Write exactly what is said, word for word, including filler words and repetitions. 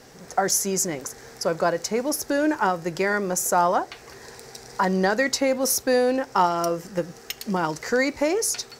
our seasonings. So I've got a tablespoon of the garam masala, another tablespoon of the mild curry paste,